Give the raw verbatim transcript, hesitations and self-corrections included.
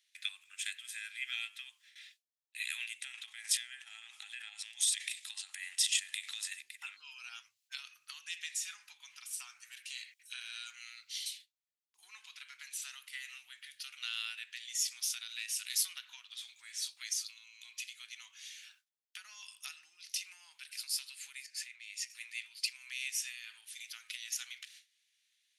ritorno, cioè tu sei arrivato e ogni tanto pensi all'Erasmus e che cosa pensi, cioè che cose di... Allora, eh, ho dei pensieri un po' contrastanti perché ehm, uno potrebbe pensare ok, non vuoi più tornare, è bellissimo stare all'estero, e sono d'accordo su questo, su questo non, non ti dico di no, però all'ultimo, perché sono stato fuori sei mesi, quindi l'ultimo mese avevo finito anche gli esami